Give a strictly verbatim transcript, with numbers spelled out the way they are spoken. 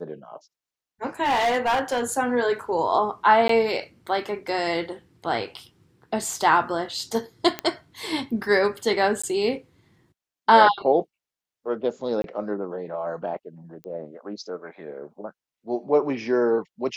invested enough. Okay, that does sound really cool. I like a good, like, established group to go see. Yeah, Um, Pulp were definitely like under the radar back in the day, at least over here. What what, what was your what's